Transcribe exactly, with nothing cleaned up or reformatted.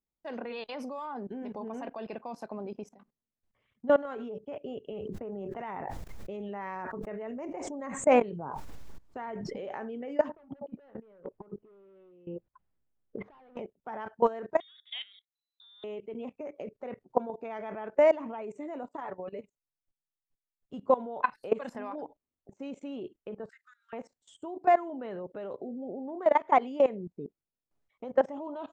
El riesgo, te puede pasar cualquier cosa, como dijiste. No, no, y es que y, y penetrar en la, porque realmente es una selva. O sea, a mí me dio hasta un poquito de miedo, porque, ¿sabes? Para poder eh, tenías que eh, como que agarrarte de las raíces de los árboles, y como ah, es muy, sí, sí, entonces es súper húmedo, pero un, un humedad caliente. Entonces uno